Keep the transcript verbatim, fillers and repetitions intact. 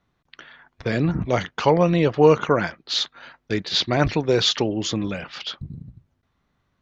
Then, like a colony of worker ants, they dismantled their stalls and left.